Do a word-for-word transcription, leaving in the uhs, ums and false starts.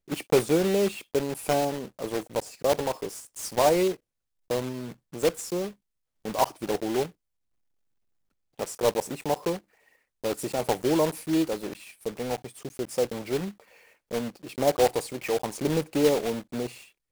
Ich persönlich bin Fan, also was ich gerade mache, ist zwei ähm, Sätze und acht Wiederholungen. Das ist gerade, was ich mache, weil es sich einfach wohl anfühlt. Also ich verbringe auch nicht zu viel Zeit im Gym. Und ich merke auch, dass ich wirklich auch ans Limit gehe und nicht